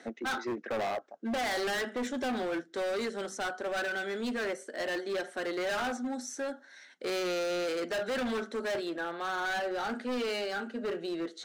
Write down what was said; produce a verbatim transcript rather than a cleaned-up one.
Ti ah, sei trovata? Bella, mi è piaciuta molto. Io sono stata a trovare una mia amica che era lì a fare l'Erasmus e è davvero molto carina, ma anche, anche per viverci